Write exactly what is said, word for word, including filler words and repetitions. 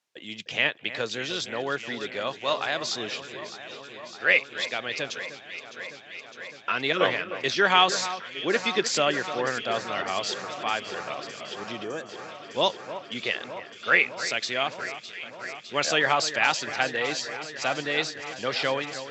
You can't because there's just nowhere for you to go. Well, I have a solution for you. Great, you just got my attention. On the other hand, is your house, what if you could sell your four hundred thousand dollar house for five hundred thousand dollars? Would you do it? Well, you can. Great, sexy offer. You want to sell your house fast in ten days, seven days, no showings?